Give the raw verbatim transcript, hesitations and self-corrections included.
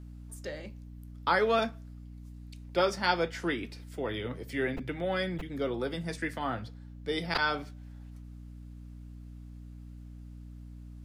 Day. Iowa does have a treat for you. If you're in Des Moines, you can go to Living History Farms. They have